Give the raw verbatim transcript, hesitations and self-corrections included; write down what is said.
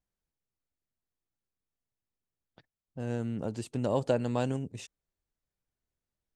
Ähm, also ich bin da auch deiner Meinung. Ich